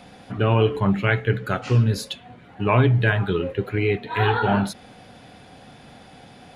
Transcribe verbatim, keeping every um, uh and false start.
McDowell contracted cartoonist Lloyd Dangle to create Airborne's